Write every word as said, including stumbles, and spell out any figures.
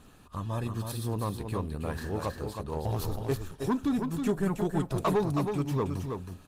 あまり仏像なんて興味がない人多かったですけど、え、本当に仏教系の高校行ったんですか？あ、僕、仏教違う、